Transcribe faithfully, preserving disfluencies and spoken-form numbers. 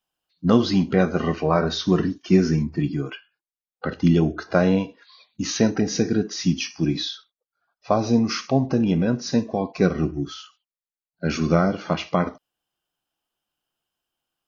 não os impede de revelar a sua riqueza interior. Partilham o que têm e sentem-se agradecidos por isso. Fazem-no espontaneamente sem qualquer rebuço. Ajudar faz parte